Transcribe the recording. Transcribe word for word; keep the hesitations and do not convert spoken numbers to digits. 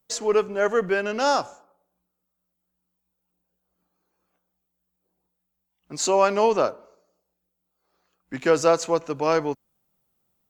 would have never been enough. And so I know that, because that's what the Bible